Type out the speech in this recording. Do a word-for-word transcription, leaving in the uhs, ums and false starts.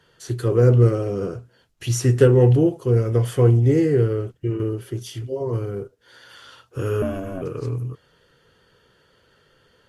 C'est quand même, euh, puis c'est tellement beau quand un enfant est né euh, que effectivement, euh, euh,